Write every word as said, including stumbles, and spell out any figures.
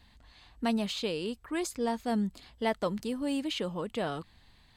mà nhạc sĩ Chris Latham là tổng chỉ huy với sự hỗ trợ